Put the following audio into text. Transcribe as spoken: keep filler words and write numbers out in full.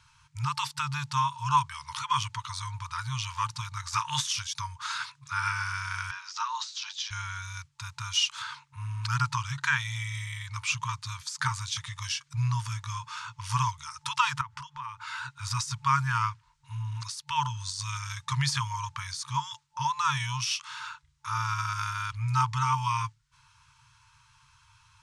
no to wtedy to robią. No chyba że pokazują badania, że warto jednak zaostrzyć tą e, zaostrzyć e, te, też mm, retorykę i na przykład wskazać jakiegoś nowego wroga. Tutaj ta próba zasypania mm, sporu z Komisją Europejską, ona już e, nabrała